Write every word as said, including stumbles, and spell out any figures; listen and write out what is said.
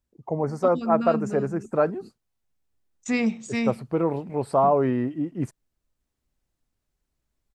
como esos a- Oh, no, no, atardeceres no. extraños. Sí, Está sí. súper ro- rosado y, y, y